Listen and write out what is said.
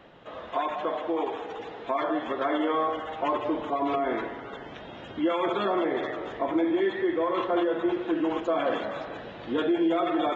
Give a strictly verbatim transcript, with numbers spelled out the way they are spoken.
आप सबको हार्दिक बधाइयां और शुभकामनाएं। यह अवसर हमें अपने देश के गौरवशाली अतीत से जोड़ता है। यह दिन याद दिलाता है